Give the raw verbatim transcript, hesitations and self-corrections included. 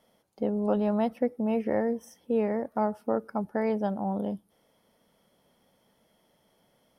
The volumetric measures here are for comparison only.